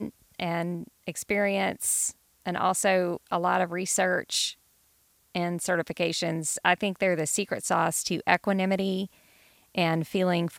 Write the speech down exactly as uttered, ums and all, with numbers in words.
and experience, and also a lot of research and certifications. I think they're the secret sauce to equanimity and feeling